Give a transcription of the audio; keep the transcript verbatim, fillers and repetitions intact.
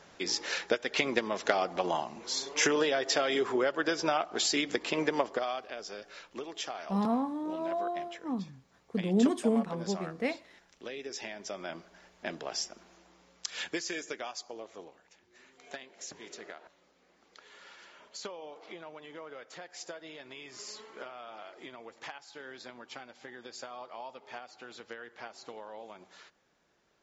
that the kingdom of God belongs. Truly, I tell you, whoever does not receive the kingdom of God as a little child will never enter it. 그 너무 좋은 방법인데? Laid his hands on them and blessed them. This is the gospel of the Lord. Thanks be to God. So, you know, when you go to a text study and these, uh, you know, with pastors and we're trying to figure this out, all the pastors are very pastoral and